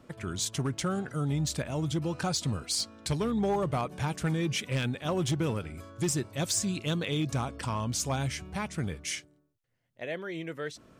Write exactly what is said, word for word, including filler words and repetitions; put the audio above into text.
to return earnings to eligible customers. To learn more about patronage and eligibility, visit f c m a dot com slash patronage. At Emory University.